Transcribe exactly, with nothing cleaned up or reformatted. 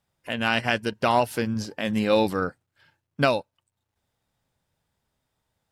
and I had the Dolphins and the over. No.